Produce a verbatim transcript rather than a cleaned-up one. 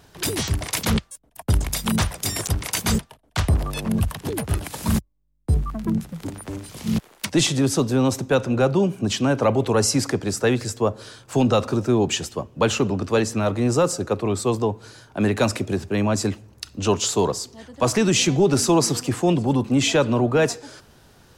В тысяча девятьсот девяносто пятом году начинает работу российское представительство Фонда «Открытое общество», большой благотворительной организации, которую создал американский предприниматель Джордж Сорос. В последующие годы Соросовский фонд будут нещадно ругать